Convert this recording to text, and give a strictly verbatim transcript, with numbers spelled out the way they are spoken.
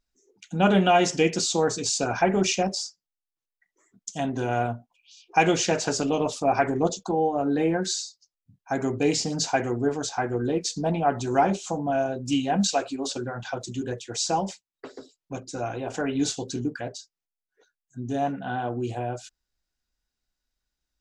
Another nice data source is uh, HydroSheds. And uh, HydroSheds has a lot of uh, hydrological uh, layers, hydro basins, hydro rivers, hydro lakes. Many are derived from uh, D E Ms, like you also learned how to do that yourself. But uh, yeah, very useful to look at. And then uh, we have